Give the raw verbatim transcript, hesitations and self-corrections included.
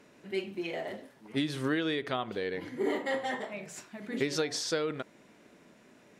big beard. He's really accommodating. Thanks, I appreciate it. He's like so